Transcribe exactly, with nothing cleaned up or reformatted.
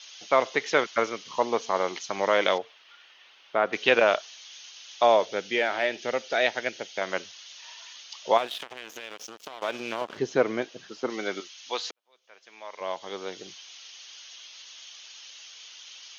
تعرف تكسب أنت لازم تخلص على الساموراي الأول. بعد كده اه ببيع هينتربت أي حاجة أنت بتعملها. وقعد يشرح لي ازاي، بس ده صعب. قال لي ان هو خسر من خسر من البوس فوق ثلاثين مرة او حاجة زي كده.